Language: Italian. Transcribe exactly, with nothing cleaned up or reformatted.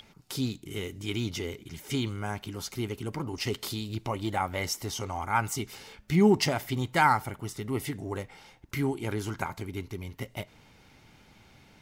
chi eh, dirige il film, chi lo scrive, chi lo produce e chi poi gli dà veste sonora. Anzi, più c'è affinità fra queste due figure, più il risultato evidentemente è.